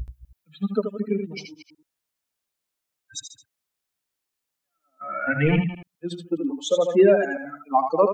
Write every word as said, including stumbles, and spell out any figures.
تفكر فكرة مشروع يعني نسبة الخسارة فيها العقارات